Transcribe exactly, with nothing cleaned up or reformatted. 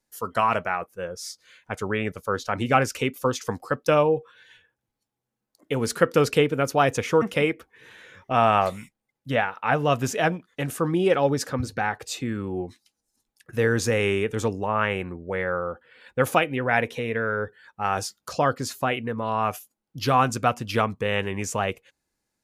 forgot about this after reading it the first time. He got his cape first from Crypto. It was Crypto's cape, and that's why it's a short cape. Um, yeah, I love this. And and for me, it always comes back to there's a there's a line where they're fighting the Eradicator. Uh, Clark is fighting him off. John's about to jump in, and he's like,